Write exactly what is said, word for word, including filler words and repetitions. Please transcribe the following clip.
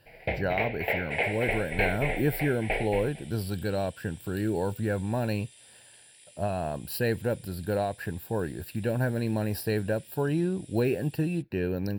job if you're employed right now. If you're employed, this is a good option for you. Or if you have money um, saved up, this is a good option for you. If you don't have any money saved up for you, wait until you do and then